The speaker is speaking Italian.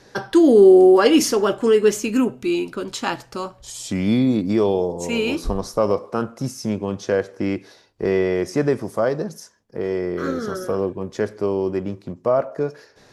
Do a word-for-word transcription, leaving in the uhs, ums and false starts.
Ma tu hai visto qualcuno di questi gruppi in concerto? Sì, io Sì? sono stato a tantissimi concerti, eh, sia dei Foo Fighters, eh, sono stato Ah, al concerto dei Linkin Park,